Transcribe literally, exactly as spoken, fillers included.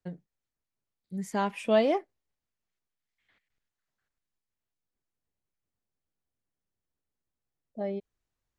نصعب شوية. طيب.